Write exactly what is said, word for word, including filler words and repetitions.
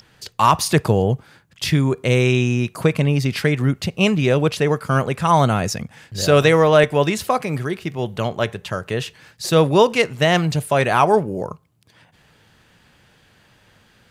obstacle to a quick and easy trade route to India, which they were currently colonizing. Yeah. So they were like, well, these fucking Greek people don't like the Turkish, so we'll get them to fight our war.